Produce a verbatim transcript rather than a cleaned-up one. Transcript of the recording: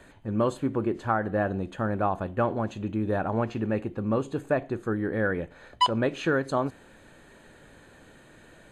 And most people get tired of that and they turn it off. I don't want you to do that. I want you to make it the most effective for your area. So make sure it's on.